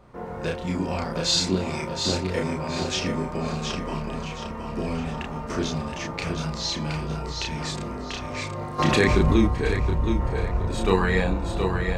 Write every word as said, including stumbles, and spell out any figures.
that you are a slave like everyone else. You were born into bondage, born into a prison that you cannot smell or taste. You take the blue pill, the blue pill. The story ends. Story ends.